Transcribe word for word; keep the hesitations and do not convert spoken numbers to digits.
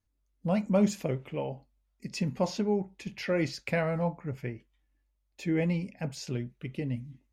Like most folklore, it's impossible to trace Caranography to any absolute beginning.